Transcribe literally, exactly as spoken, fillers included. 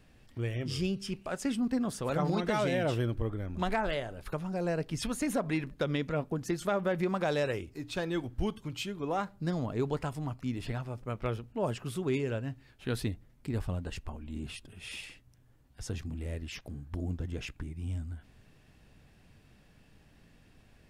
Lembro. Gente, vocês não têm noção. Ficava era muita gente. Uma galera gente. vendo o programa. Uma galera. Ficava uma galera aqui. Se vocês abrirem também pra acontecer isso, vai, vai vir uma galera aí. E tinha nego puto contigo lá? Não, eu botava uma pilha. Chegava pra... pra lógico, zoeira, né? Chegava assim, queria falar das paulistas. Essas mulheres com bunda de aspirina.